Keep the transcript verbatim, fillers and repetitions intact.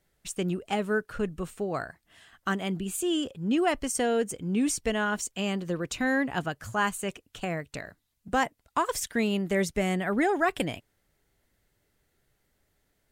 than you ever could before. On N B C, new episodes, new spin-offs, and the return of a classic character. But off-screen, there's been a real reckoning.